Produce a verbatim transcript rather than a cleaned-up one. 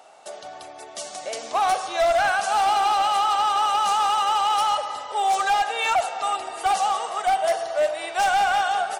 Hemos llorado un adiós con sabor a despedida.